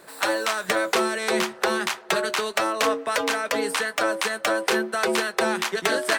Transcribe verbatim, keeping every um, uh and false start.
I love your body, ah, quando tu galopa, trave, senta, senta, senta, senta.